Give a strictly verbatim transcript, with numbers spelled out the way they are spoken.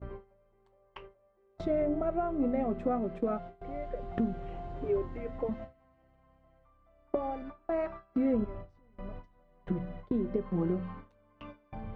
Cheng marang ine ochwa ochwa ke tu yo deko pol mek yeng tu ki te polo